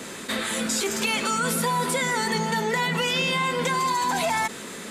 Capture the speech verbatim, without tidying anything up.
쉽게 웃어주는 건 날 위한 거야.